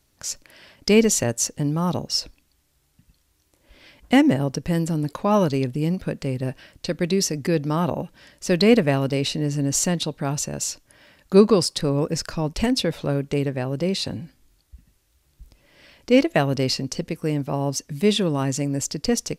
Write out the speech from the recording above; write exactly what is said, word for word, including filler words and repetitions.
datasets, and models. M L depends on the quality of the input data to produce a good model, so data validation is an essential process. Google's tool is called TensorFlow Data Validation. Data validation typically involves visualizing the statistic